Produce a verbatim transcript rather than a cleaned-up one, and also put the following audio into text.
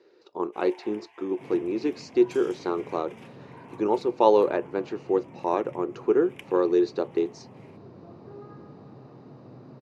on iTunes, Google Play Music, Stitcher, or SoundCloud. You can also follow at Venture Forth Pod on Twitter for our latest updates.